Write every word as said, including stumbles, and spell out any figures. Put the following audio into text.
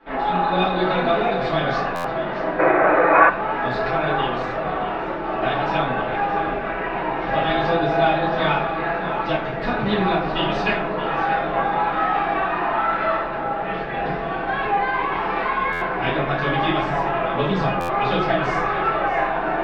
グラウンドから流れてしまいました。押し込まれています。だいはちラウンド。お互いにそうですが、両者が若干鈍くなってきていますね。相手のパンチを見切ります。ロビンソン、足を使います。